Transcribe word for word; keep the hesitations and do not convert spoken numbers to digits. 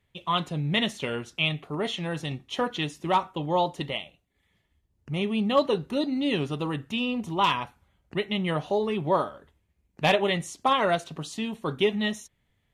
onto ministers and parishioners in churches throughout the world today. May we know the good news of the redeemed laugh written in your holy word, that it would inspire us to pursue forgiveness